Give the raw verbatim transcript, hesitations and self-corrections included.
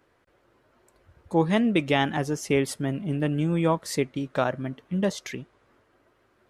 Cohen began as a salesman in the New York City garment industry.